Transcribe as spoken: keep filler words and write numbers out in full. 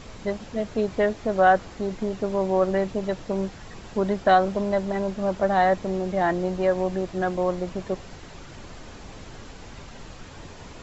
जब अपने टीचर से बात की थी तो वो बोल रहे थे, जब तुम पूरी साल तुमने मैंने तुम्हें पढ़ाया, तुमने ध्यान नहीं दिया, वो भी इतना बोल रही थी तो